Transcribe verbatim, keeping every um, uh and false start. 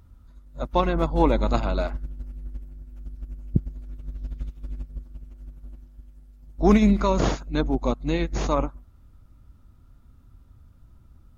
paneme hoolega tähele. kuningas Nebukadnetsar